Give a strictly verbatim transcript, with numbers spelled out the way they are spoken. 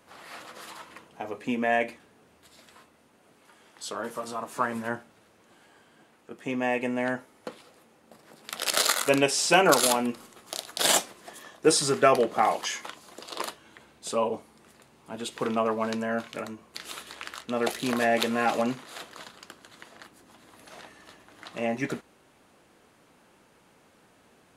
Have a P MAG. Sorry if I was out of frame there. The P MAG in there. Then the center one, this is a double pouch. So I just put another one in there. Got another P MAG in that one. And you could